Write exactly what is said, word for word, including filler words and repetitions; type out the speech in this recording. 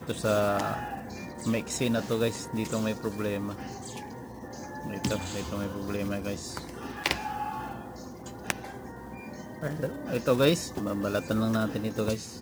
Ito sa maiksi na to guys, dito may problema. Dito, dito may problema guys. Ito guys, babalatan lang natin ito guys.